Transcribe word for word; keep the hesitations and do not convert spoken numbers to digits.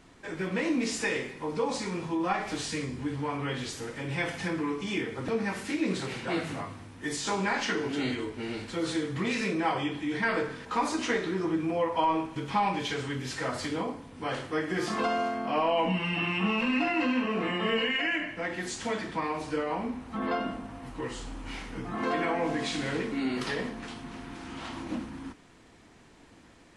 The main mistake of those even who like to sing with one register and have timbral ear but don't have feelings of the diaphragm, it's so natural to you. Mm-hmm. So as you're breathing now, you, you have it. Concentrate a little bit more on the poundage as we discussed, you know? Like, like this. Um, like it's twenty pounds down. Of course, in our own dictionary, okay?